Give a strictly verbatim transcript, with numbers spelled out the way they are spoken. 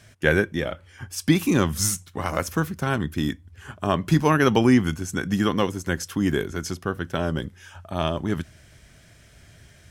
Get it? Yeah. Speaking of, wow, that's perfect timing, Pete. Um, people aren't going to believe that this. You don't know what this next tweet is. It's just perfect timing. Uh, we have a